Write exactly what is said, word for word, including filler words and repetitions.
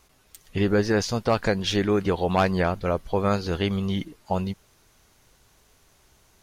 Il est basé à Sant'Arcangelo di Romagna dans la province de Rimini en Italie.